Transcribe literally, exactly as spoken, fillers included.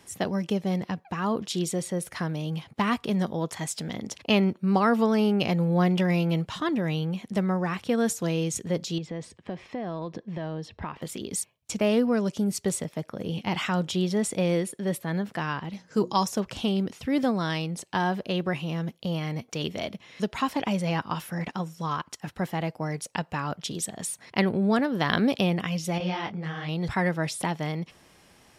that were given about Jesus's coming back in the Old Testament, and marveling and wondering and pondering the miraculous ways that Jesus fulfilled those prophecies. Today, we're looking specifically at how Jesus is the Son of God, who also came through the lines of Abraham and David. The prophet Isaiah offered a lot of prophetic words about Jesus, and one of them in Isaiah nine, part of verse seven,